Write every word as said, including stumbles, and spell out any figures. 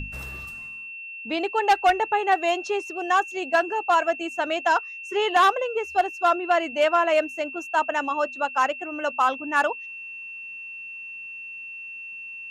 వినుకొండ కొండపైన వేంచేసి ఉన్న శ్రీ గంగా పార్వతి సమేత శ్రీ రామలింగేశ్వర స్వామి వారి దేవాలయం శంకుస్థాపన మహోత్సవ కార్యక్రమంలో పాల్గొన్నారు.